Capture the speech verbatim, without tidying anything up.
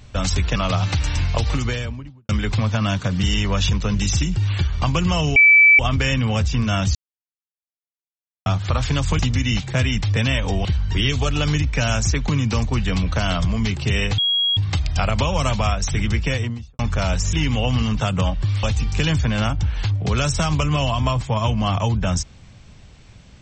dans ce canal-là. Au club Modibo Dambele Kumakana Kabi Washington D C. Ambalma o amben watina farafina foli biri kari tene o ye voir l'Amérique sekuni donc jamuka mumeke araba waraba segibeke émission ka sli mo mun ta don wati kelen fenena o la sambalma o amba fo awma aw dans